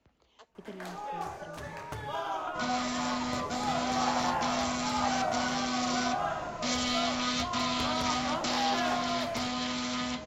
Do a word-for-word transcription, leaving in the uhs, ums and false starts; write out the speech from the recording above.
итальянская страна.